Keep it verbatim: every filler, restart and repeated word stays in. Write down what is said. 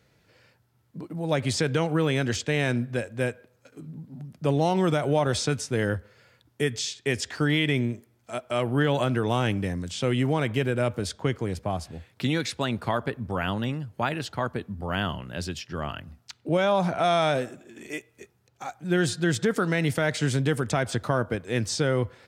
well, like you said, don't really understand that that the longer that water sits there, it's it's creating a, a real underlying damage. So you want to get it up as quickly as possible. Can you explain carpet browning? Why does carpet brown as it's drying? Well, uh, it, it, there's there's different manufacturers and different types of carpet, and so